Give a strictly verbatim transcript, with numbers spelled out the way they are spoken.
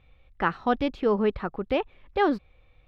কাষতে থিয় হৈ থাকোঁতে তেওঁ